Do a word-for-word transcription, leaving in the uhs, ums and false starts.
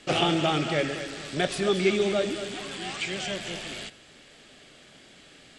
खानदान कह लो, मैक्सिमम यही होगा जी।